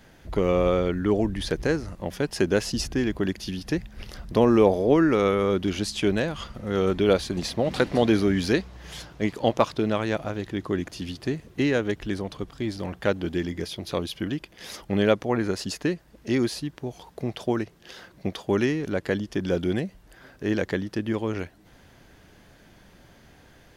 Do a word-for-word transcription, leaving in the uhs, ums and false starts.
Donc, euh, le rôle du SATES, en fait, c'est d'assister les collectivités dans leur rôle euh, de gestionnaire euh, de l'assainissement, traitement des eaux usées, et en partenariat avec les collectivités et avec les entreprises dans le cadre de délégation de services publics. On est là pour les assister et aussi pour contrôler, contrôler la qualité de la donnée et la qualité du rejet.